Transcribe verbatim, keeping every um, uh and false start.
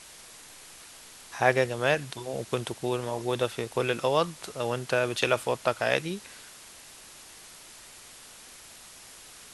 حاجة جماد ممكن تكون موجودة في كل الأوض، أو أنت بتشيلها في أوضتك عادي.